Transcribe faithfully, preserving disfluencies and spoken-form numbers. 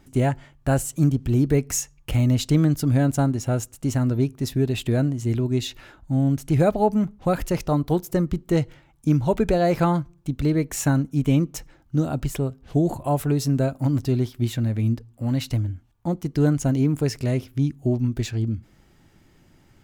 der, dass in die Playbacks keine Stimmen zum Hören sind, das heißt, die sind da weg, das würde stören, ist eh logisch. Und die Hörproben horcht euch dann trotzdem bitte im Hobbybereich an. Die Playbacks sind ident, nur ein bisschen hochauflösender und natürlich, wie schon erwähnt, ohne Stimmen. Und die Touren sind ebenfalls gleich wie oben beschrieben.